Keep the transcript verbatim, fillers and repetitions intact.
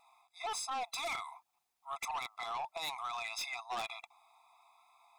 "Yes, I do," retorted Beryl angrily as he alighted.